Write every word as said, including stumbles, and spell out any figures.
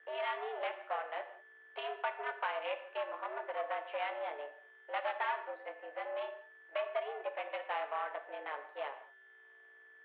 ایرانی left corner team Patna pyrites کے محمد رضا Chiyaneh نے لگاتار دوسرے سیزن میں بہترین ڈیفینڈر کا ایوارڈ اپنے نام کیا۔